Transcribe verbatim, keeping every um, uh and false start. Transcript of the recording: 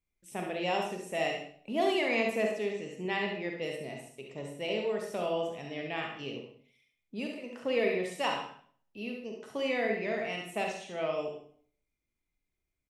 somebody else who said, healing your ancestors is none of your business because they were souls and they're not you. You can clear yourself. You can clear your ancestral